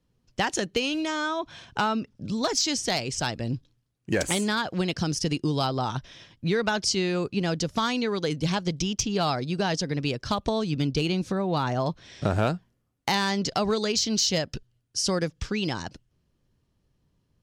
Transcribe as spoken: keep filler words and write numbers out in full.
That's a thing now. Um, let's just say, Simon. Yes. And not when it comes to the ooh la la. You're about to, you know, define your relationship, have the D T R. You guys are going to be a couple. You've been dating for a while. Uh-huh. And a relationship sort of prenup.